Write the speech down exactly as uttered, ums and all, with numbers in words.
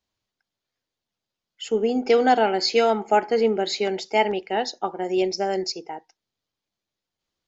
Sovint té una relació amb fortes inversions tèrmiques o gradients de densitat.